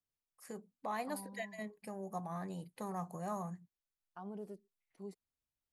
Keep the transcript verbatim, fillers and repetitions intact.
그 마이너스 어, 되는 경우가 많이 있더라고요. 아무래도